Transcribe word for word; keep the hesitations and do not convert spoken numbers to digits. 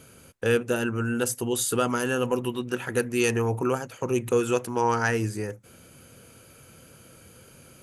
يبدأ الناس تبص بقى، مع ان انا برضو ضد الحاجات دي يعني. هو كل واحد حر يتجوز وقت ما هو عايز يعني.